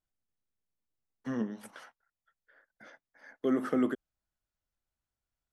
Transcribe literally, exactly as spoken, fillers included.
مم. كله كله كده.